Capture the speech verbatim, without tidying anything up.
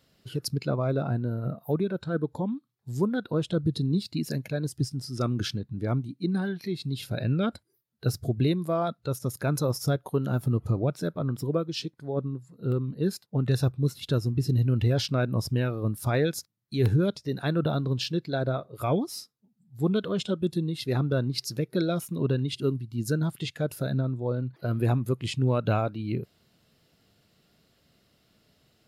Ich jetzt mittlerweile eine Audiodatei bekommen. Wundert euch da bitte nicht, die ist ein kleines bisschen zusammengeschnitten. Wir haben die inhaltlich nicht verändert. Das Problem war, dass das Ganze aus Zeitgründen einfach nur per WhatsApp an uns rübergeschickt worden ähm, ist und deshalb musste ich da so ein bisschen hin und her schneiden aus mehreren Files. Ihr hört den ein oder anderen Schnitt leider raus. Wundert euch da bitte nicht, wir haben da nichts weggelassen oder nicht irgendwie die Sinnhaftigkeit verändern wollen. Ähm, wir haben wirklich nur da die